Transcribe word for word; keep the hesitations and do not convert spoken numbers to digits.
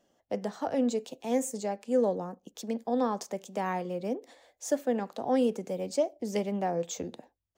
ve daha önceki en sıcak yıl olan iki bin on altıdaki değerlerin sıfır nokta on yedi derece üzerinde ölçüldü.